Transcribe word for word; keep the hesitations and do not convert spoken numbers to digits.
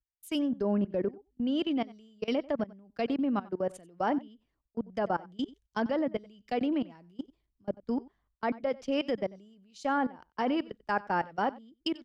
ಸಿಂಗ್ ದೋಣಿಗಳು ನೀರಿನಲ್ಲಿ ಎಳೆತವನ್ನು ಕಡಿಮೆ ಮಾಡುವ ಸಲುವಾಗಿ ಉದ್ದವಾಗಿ, ಅಗಲದಲ್ಲಿ ಕಡಿಮೆಯಾಗಿ ಮತ್ತು ಅಡ್ಡ ಛೇದದಲ್ಲಿ ವಿಶಾಲ ಅರೆ ವೃತ್ತಾಕಾರವಾಗಿ ಇರುತ್ತವೆ.